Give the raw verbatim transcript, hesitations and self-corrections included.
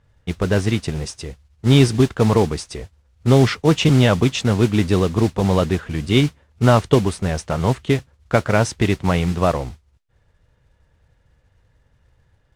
и подозрительности, ни избытком робости, но уж очень необычно выглядела группа молодых людей на автобусной остановке как раз перед моим двором.